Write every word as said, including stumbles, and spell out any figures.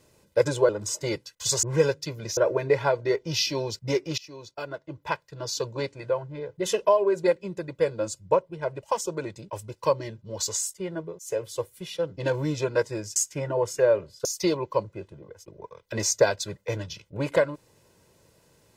That is why in state, just relatively, so that when they have their issues, their issues are not impacting us so greatly down here. There should always be an interdependence, but we have the possibility of becoming more sustainable, self-sufficient in a region that is staying ourselves stable compared to the rest of the world. And it starts with energy. We can